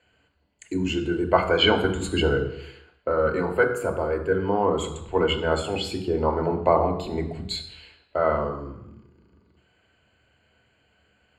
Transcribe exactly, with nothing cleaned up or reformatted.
et où je devais partager en fait tout ce que j'avais. Euh, et en fait, ça paraît tellement, euh, surtout pour la génération, je sais qu'il y a énormément de parents qui m'écoutent. Euh,